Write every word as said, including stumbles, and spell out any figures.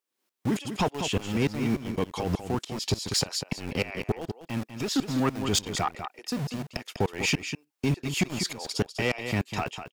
We've just published an amazing book called The Four Keys to Success in an A I World, and this is more than just a guide. It's a deep exploration into the human skills that A I can't touch.